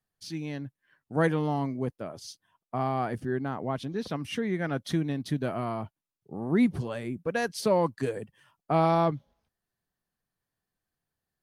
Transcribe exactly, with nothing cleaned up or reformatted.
seeing right along with us. Uh, if you're not watching this, I'm sure you're going to tune into the uh, replay, but that's all good. Um,